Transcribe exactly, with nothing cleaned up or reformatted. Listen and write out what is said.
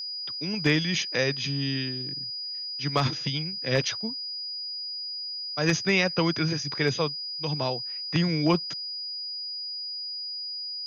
Um deles é de, de marfim ético, mas esse nem é tão interessante porque ele é só normal. Tem um outro